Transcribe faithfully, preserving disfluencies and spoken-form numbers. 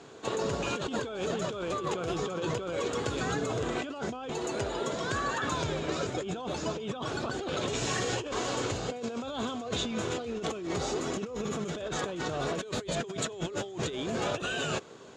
He's got it, he's got it, he's got it, he's got it, he's got it. Good luck, mate. He's off, he's off. Ben, no matter how much you play with the boots, you're not going to become a better skater. I feel free to call me Torvald or Dean.